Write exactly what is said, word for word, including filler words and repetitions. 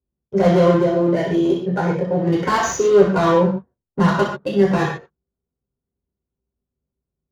Nggak jauh-jauh dari entah itu komunikasi atau marketing ya, Kak.